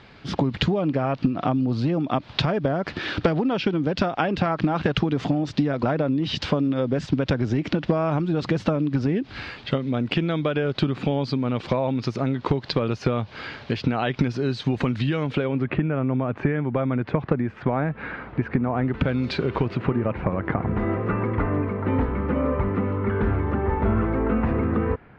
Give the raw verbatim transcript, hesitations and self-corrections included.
Skulpturengarten am Museum Abteiberg. Bei wunderschönem Wetter, ein Tag nach der Tour de France, die ja leider nicht von äh, bestem Wetter gesegnet war. Haben Sie das gestern gesehen? Ich war mit meinen Kindern bei der Tour de France und meiner Frau haben uns das angeguckt, weil das ja echt ein Ereignis ist, wovon wir und vielleicht unsere Kinder dann nochmal erzählen. Wobei meine Tochter, die ist zwei, die ist genau eingepennt, äh, kurz bevor die Radfahrer kamen.